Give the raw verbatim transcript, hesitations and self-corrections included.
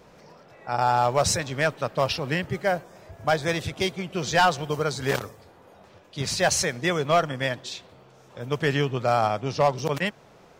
a, o acendimento da tocha olímpica, mas verifiquei que o entusiasmo do brasileiro, que se acendeu enormemente no período da, dos Jogos Olímpicos,